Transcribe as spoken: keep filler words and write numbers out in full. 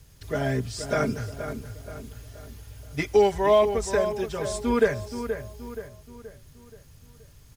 Scribe standard. The overall percentage of students